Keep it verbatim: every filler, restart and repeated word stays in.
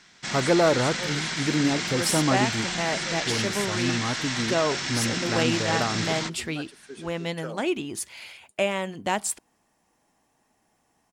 ಹಗಲ ರಾತ್ರಿ ಇದ್ರ ಮ್ಯಾಲ ಕೆಲಸ ಮಾಡಿದ್ವಿ. ಒಂದು ಮಾತಿದ್ವಿ ನಮ್ಮ ಪ್ಲಾನ್ ಬೇಡ ಅಂತ. women and ladies, and that's